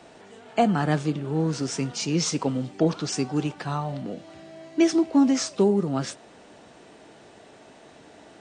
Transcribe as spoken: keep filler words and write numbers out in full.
É maravilhoso sentir-se como um porto seguro e calmo, mesmo quando estouram as